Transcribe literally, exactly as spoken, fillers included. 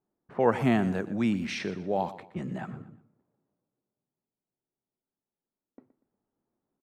beforehand that we should walk in them.